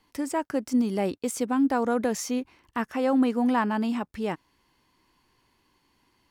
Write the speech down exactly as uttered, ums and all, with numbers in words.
माथो जाखो दिनैलाय एसेबां दावराव दावसि आखायाव मैगं लानानै हाबफैया.